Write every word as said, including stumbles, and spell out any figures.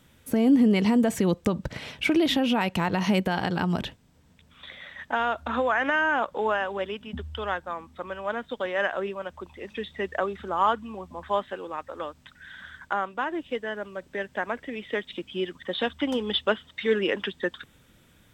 هن الهندسة والطب. شو اللي شجعك على هيدا الأمر؟ آه هو أنا ووالدي دكتور عظام، فمن وأنا صغيرة قوي وأنا كنت interested قوي في العظم والمفاصل والعضلات. آه بعد كده لما كبرت عملت ريسيرش كتير واكتشفت إني مش بس purely interested في